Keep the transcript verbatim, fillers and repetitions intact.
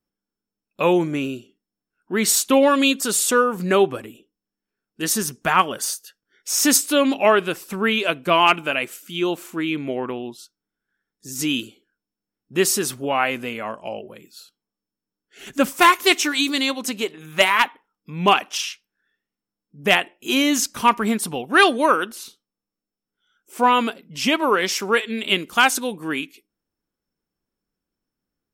O me, restore me to serve nobody. This is ballast. System are the three a god that I feel free mortals. Z, this is why they are always. The fact that you're even able to get that much that is comprehensible, real words, from gibberish written in classical Greek